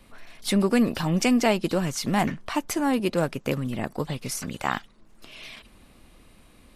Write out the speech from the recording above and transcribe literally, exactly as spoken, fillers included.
중국은 경쟁자이기도 하지만 파트너이기도 하기 때문이라고 밝혔습니다.